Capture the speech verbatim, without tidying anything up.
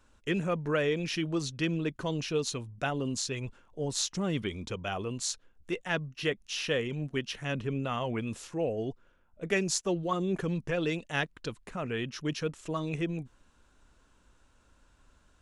In her brain she was dimly conscious of balancing, or striving to balance, the abject shame which had him now in thrall, against the one compelling act of courage which had flung him